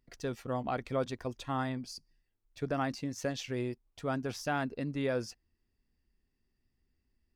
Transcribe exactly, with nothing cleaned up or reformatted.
from archaeological times to the nineteenth century to understand India's